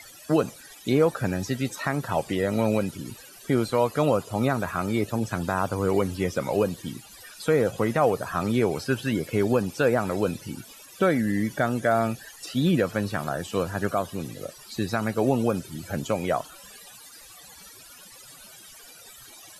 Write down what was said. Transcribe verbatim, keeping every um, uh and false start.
问，也有可能是去参考别人问问题。譬如说跟我同样的行业，通常大家都会问一些什么问题，所以回到我的行业，我是不是也可以问这样的问题？对于刚刚奇艺的分享来说，他就告诉你了，事实上那个问问题很重要。